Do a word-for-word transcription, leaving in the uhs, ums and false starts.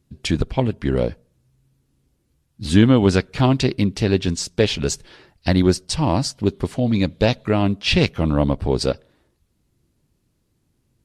to the Politburo. Zuma was a counterintelligence specialist, and he was tasked with performing a background check on Ramaphosa.